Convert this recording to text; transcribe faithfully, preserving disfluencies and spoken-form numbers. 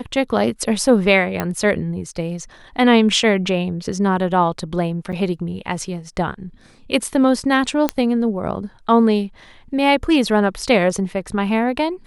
Electric lights are so very uncertain these days, and I am sure James is not at all to blame for hitting me as he has done. It's the most natural thing in the world, only, may I please run upstairs and fix my hair again?